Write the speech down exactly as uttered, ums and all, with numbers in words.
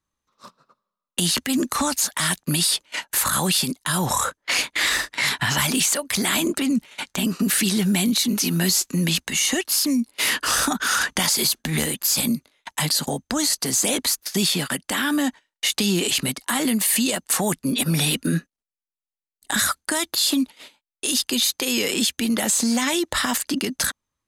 Ich bin kurzatmig, Frauchen auch. Weil ich so klein bin, denken viele Menschen, sie müssten mich beschützen. Das ist Blödsinn. Als robuste, selbstsichere Dame stehe ich mit allen vier Pfoten im Leben. Ach Göttchen, ich gestehe, ich bin das leibhaftige Tra